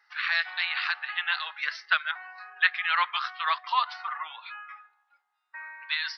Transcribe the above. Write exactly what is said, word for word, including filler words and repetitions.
في حياة أي حد هنا أو بيستمع، لكن يا رب اختراقات في الروح باسم